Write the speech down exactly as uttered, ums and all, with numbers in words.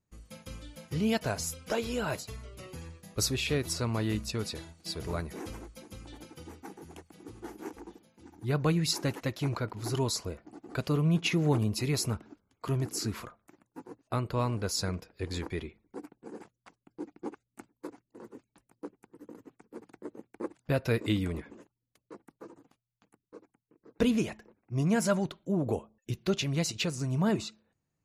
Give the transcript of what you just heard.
Лето, стоять! Посвящается моей тете, Светлане. Я боюсь стать таким, как взрослые, которым ничего не интересно, кроме цифр. Антуан де Сент-Экзюпери. пятое июня. Привет! Меня зовут Уго, и то, чем я сейчас занимаюсь,